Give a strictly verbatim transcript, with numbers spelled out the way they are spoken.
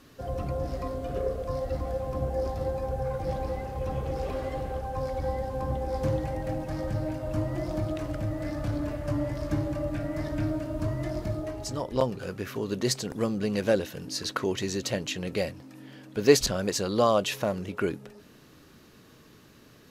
It's not longer before the distant rumbling of elephants has caught his attention again, but this time it's a large family group.